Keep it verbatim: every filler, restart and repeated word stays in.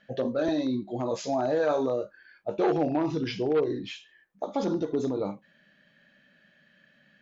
também, com relação a ela, até o romance dos dois. Dá pra fazer muita coisa melhor.